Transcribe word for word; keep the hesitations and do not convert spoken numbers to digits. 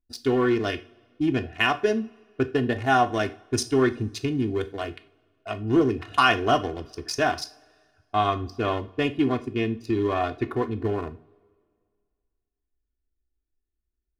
story like even happen, but then to have like the story continue with like a really high level of success. Um, so thank you once again to uh, to Courtney Gorham.